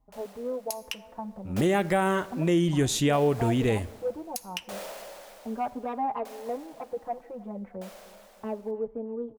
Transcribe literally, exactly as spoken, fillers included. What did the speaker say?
Mĩanga nĩ irio cia ũndũire. And got together as many of the country gentry as were within reach